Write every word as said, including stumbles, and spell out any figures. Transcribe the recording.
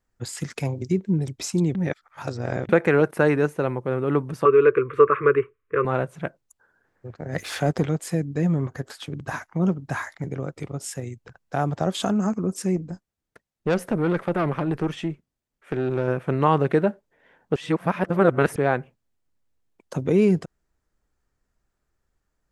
بس اللي كان جديد ان البسين يبقى في حزام. فاكر الواد سيد يا اسطى لما كنا بنقول له البساط يقول لك البساط احمدي؟ يا نهار ازرق. افيهات الواد سيد دايما ما كانتش بتضحكني ولا بتضحكني دلوقتي. الواد سيد ده ده ما تعرفش عنه حاجه الواد سيد ده؟ يا اسطى بيقول لك فتح محل ترشي في ال... في النهضه كده، ترشي وفحت فانا بنفسه يعني. طب ايه؟